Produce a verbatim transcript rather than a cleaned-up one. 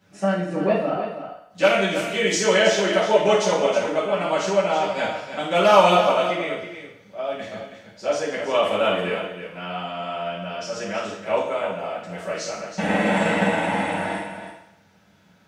Sun is the weather. Jana nilifikiri sio yesho itakuwa bocho bwana. Tutakuwa na mashua na angalau hapa lakini sasa imekuwa afadhali leo. Na na sasa imeanza kukauka na tumefurahi sana.